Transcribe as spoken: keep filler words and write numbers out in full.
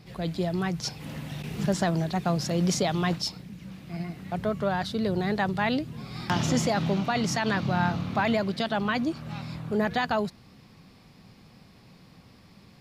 kwa juu ya maji. Sasa unataka usaidizi ya maji. Eh, watoto wa shule unaenda mbali. Sisi yako mbali sana kwa pahali ya kuchota maji. Unataka